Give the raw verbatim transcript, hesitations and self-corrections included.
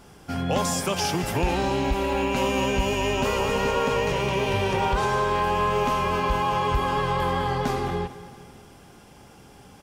Ostašu tvoj.